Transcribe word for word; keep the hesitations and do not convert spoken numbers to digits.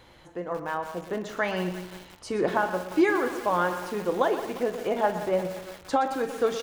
been, or mouse has been trained to have a fear response to the light because it has been taught to associate